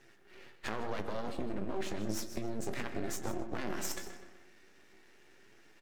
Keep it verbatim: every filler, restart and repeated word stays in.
However, like all human emotions, feelings of happiness don't last.